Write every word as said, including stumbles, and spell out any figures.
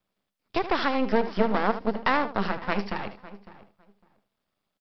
Get the high-end goods you'll love without the high price tag.